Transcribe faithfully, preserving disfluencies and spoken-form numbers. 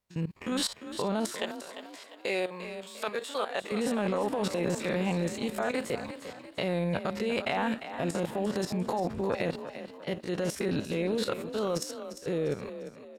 plus underskrift, øhm, som betyder, at det ligesom er et lovforslag, der skal behandles i Folketinget. Øh, og det er altså et forslag, som går på, at, at det, der skal laves og forbedres øh,